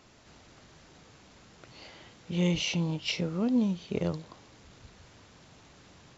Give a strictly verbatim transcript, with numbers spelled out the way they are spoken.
я еще ничего не ел